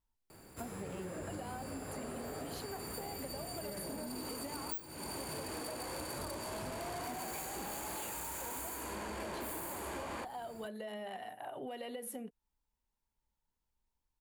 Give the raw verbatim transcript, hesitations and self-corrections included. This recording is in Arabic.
قصدي ايه؟ لا انت مش محتاجة، ده هم لو سمعوا في الإذاعة كنت بقيت خلاص يعني. والله ما كانش فيه مواصلات بقى ولا ولا لازم